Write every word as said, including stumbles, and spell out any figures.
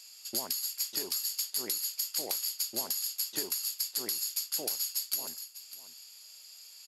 One, two, three, four. One, two, three, four. One, one.